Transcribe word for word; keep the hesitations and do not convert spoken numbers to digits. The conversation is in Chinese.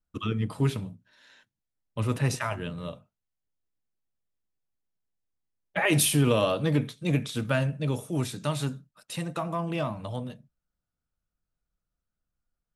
了，你哭什么？我说太吓人了，该去了。那个那个值班那个护士，当时天刚刚亮，然后那